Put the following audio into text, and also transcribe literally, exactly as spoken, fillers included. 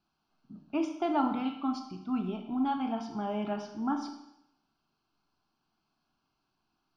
Este laurel constituye una de las maderas más